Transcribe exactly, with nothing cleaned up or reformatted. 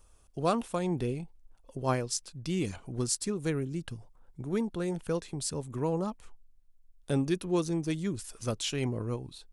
One fine day, whilst Dia was still very little, Gwynplaine felt himself grown up, and it was in the youth that shame arose.